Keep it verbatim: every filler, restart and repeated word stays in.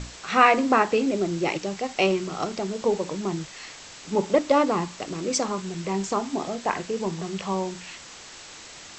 hai đến ba tiếng để mình dạy cho các em ở trong cái khu vực của mình. Mục đích đó là bạn biết sao không, mình đang sống ở tại cái vùng nông thôn,